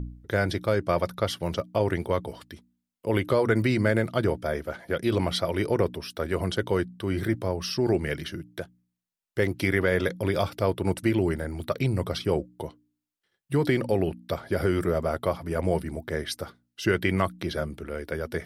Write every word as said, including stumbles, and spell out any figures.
Käänsi kaipaavat kasvonsa aurinkoa kohti. Oli kauden viimeinen ajopäivä ja ilmassa oli odotusta, johon sekoittui ripaus surumielisyyttä. Penkkiriveille oli ahtautunut viluinen, mutta innokas joukko. Juotiin olutta ja höyryävää kahvia muovimukeista, syötiin nakkisämpylöitä ja tehtiin